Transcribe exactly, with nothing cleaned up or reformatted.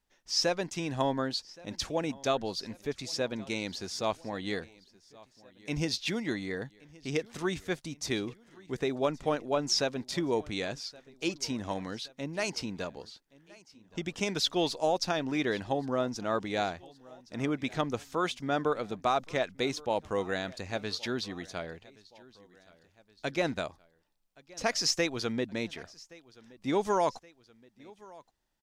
seventeen homers and twenty doubles in fifty-seven games his sophomore year. In his junior year, he hit three fifty-two with a one point one seven two O P S, eighteen homers, and nineteen doubles. He became the school's all-time leader in home runs and R B I, and he would become the first member of the Bobcat baseball program to have his jersey retired. Again, though, Texas State was a mid-major. The overall